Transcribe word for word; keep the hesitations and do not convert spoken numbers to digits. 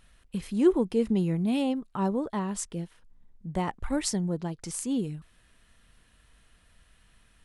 If you will give me your name, I will ask if that person would like to see you.